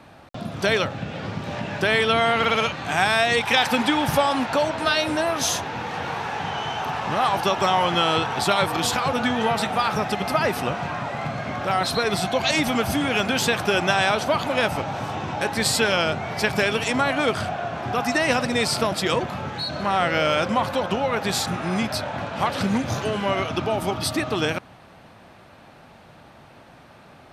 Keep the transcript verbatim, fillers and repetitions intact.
Taylor. Taylor. Hij krijgt een duw van Koopmeiners. Nou, of dat nou een uh, zuivere schouderduw was, ik waag dat te betwijfelen. Daar spelen ze toch even met vuur. En dus zegt uh, Nijhuis, wacht maar even. Het is, uh, zegt Taylor, in mijn rug. Dat idee had ik in eerste instantie ook. Maar uh, het mag toch door. Het is niet hard genoeg om er de bal voor op de stip te leggen.